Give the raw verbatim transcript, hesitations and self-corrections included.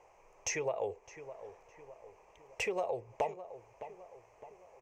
Too little. Too little. Too little. Too little bump.